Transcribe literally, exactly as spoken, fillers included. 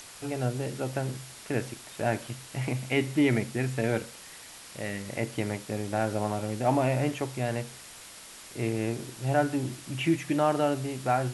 Genelde zaten klasiktir. Erkek etli yemekleri severim. E, et yemekleri de her zaman aramıydı. Ama en çok yani e, herhalde iki üç gün arda arda değil,